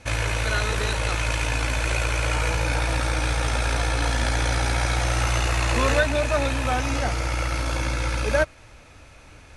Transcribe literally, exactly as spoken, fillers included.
ਹੋਰ ਬਾਈ ਹੋਰ ਤਾਂ ਹੋ ਜੂਗਾ ਨਹੀਂ ਆ ਇਹਦਾ